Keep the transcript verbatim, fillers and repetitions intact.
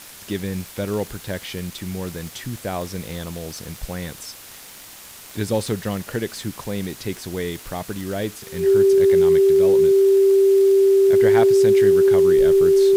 given federal protection to more than two thousand animals and plants. It has also drawn critics who claim it takes away property rights and hurts economic development. After half a century of recovery efforts,